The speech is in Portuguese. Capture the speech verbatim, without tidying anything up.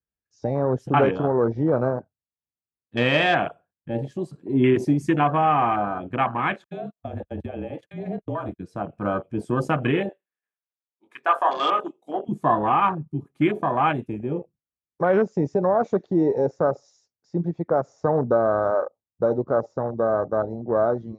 Sem o estudo da Ah, etimologia, né? é, a gente não, e se ensinava gramática, a a dialética e a retórica, sabe? Para a pessoa saber o que está falando, como falar, por que falar, entendeu? Mas assim, você não acha que essa simplificação da, da educação da, da linguagem